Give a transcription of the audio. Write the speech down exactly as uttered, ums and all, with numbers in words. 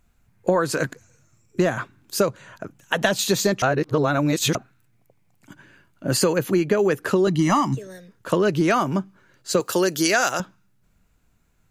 Or is it, yeah. So uh, that's just interesting. Uh, so if we go with collegium, collegium, so collegia,